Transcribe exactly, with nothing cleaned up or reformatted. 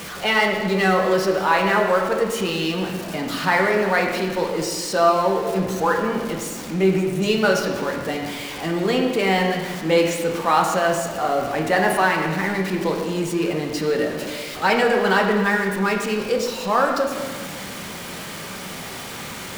And, you know, Elizabeth, I now work with a team, and hiring the right people is so important. It's maybe the most important thing. And LinkedIn makes the process of identifying and hiring people easy and intuitive. I know that when I've been hiring for my team, it's hard to